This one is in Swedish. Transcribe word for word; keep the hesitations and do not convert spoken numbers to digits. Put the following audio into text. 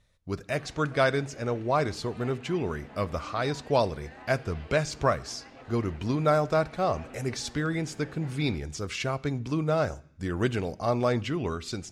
With expert guidance and a wide assortment of jewelry of the highest quality at the best price. Go to Blue Nile dot com and experience the convenience of shopping Blue Nile, the original online jeweler since